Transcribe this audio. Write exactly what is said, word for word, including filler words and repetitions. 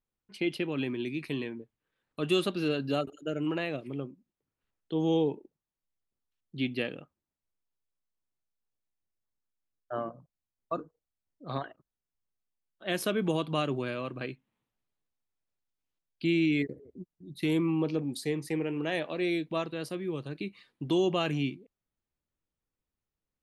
छः छः बॉलें मिलेगी खेलने में। और जो सबसे ज्यादा ज्यादा रन बनाएगा मतलब, तो वो जीत जाएगा। हाँ। और हाँ, ऐसा भी बहुत बार हुआ है और भाई, कि सेम मतलब सेम सेम रन बनाए। और एक बार तो ऐसा भी हुआ था कि दो बार ही